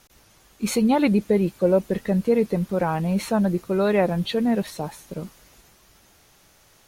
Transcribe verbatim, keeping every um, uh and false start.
I segnali di pericolo per cantieri temporanei sono di colore arancione-rossastro.